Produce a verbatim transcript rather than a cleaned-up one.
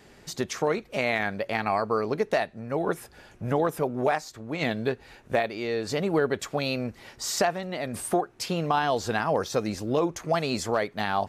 Detroit and Ann Arbor, look at that north northwest wind that is anywhere between seven and fourteen miles an hour. So these low twenties right now.